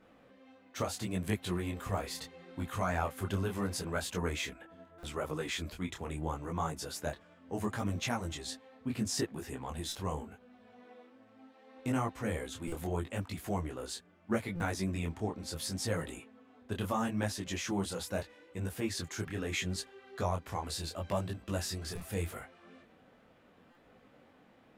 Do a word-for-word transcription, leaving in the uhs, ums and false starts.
Trusting in victory in Christ, we cry out for deliverance and restoration. As Revelation three twenty-one reminds us that, overcoming challenges, we can sit with Him on His throne. In our prayers, we avoid empty formulas, recognizing the importance of sincerity. The divine message assures us that, in the face of tribulations, God promises abundant blessings and favor.